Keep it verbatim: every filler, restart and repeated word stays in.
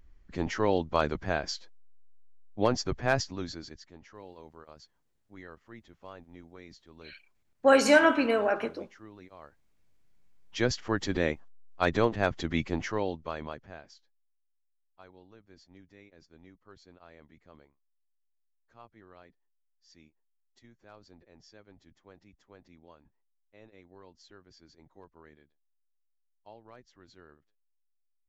controlled by the past. Once the past loses its control over us, we are free to find new ways to live. Pues yo no opino igual que tú. We truly are. Just for today, I don't have to be controlled by my past. I will live this new day as the new person I am becoming. Copyright, C, two thousand seven to twenty twenty-one, N A World Services Incorporated. All rights reserved.